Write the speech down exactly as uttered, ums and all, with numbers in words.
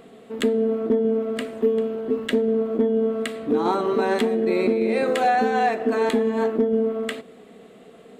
नाम देव का